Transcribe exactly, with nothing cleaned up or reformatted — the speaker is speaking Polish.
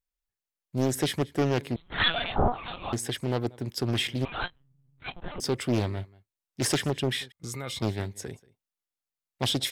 Nie jesteśmy tym, jakim jesteśmy, nawet tym, co myślimy, co czujemy. Jesteśmy czymś znacznie więcej. Nasze